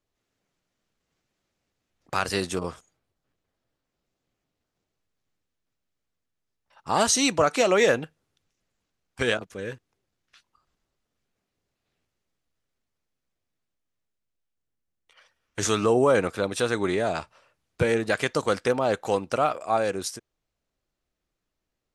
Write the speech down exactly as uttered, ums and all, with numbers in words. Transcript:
Parce, yo. Ah, sí, por aquí, a lo bien. Vea, pues. Eso es lo bueno, que da mucha seguridad. Pero ya que tocó el tema de Contra, a ver, usted.